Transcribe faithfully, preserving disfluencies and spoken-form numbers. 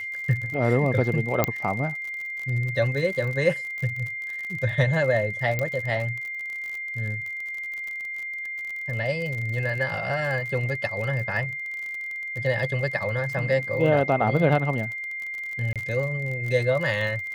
Ờ đúng rồi, coi chừng bị ngộ độc thực phẩm á. Ừ, trộm vía trộm vía. Về nói về than quá trời than. Ừ. Thằng đấy như là nó ở chung với cậu nó thì phải, cho nên ở chung với cậu nó xong cái cậu Ghê, đợt toàn ở với người thân không nhỉ? ừ, kiểu ghê gớm mà.